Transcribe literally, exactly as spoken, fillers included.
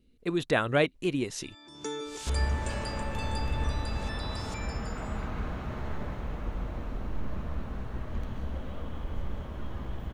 It was downright idiocy.